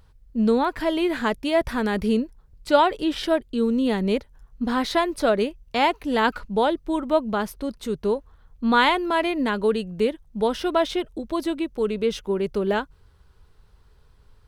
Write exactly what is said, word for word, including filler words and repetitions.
নোয়াখালীর হাতিয়া থানাধীন চরঈশ্বর ইউনিয়নের ভাসানচরে এক লাখ বলপূর্বক বাস্তুচ্যুত মায়ানমারের নাগরিকদের বসবাসের উপযোগী পরিবেশ গড়ে তোলা।